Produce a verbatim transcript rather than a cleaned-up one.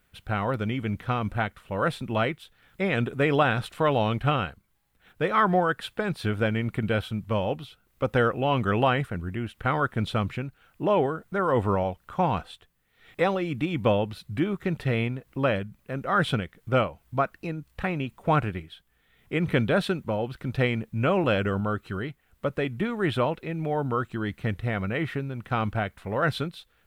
power than even compact fluorescent lights, and they last for a long time. They are more expensive than incandescent bulbs, but their longer life and reduced power consumption lower their overall cost. L E D bulbs do contain lead and arsenic, though, but in tiny quantities. Incandescent bulbs contain no lead or mercury, but they do result in more mercury contamination than compact fluorescents,